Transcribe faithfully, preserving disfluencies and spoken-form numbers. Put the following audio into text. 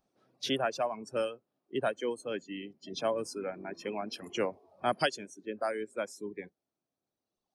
七台消防车、一台救护车以及警消二十人来前往抢救。那派遣时间大约是在十五点。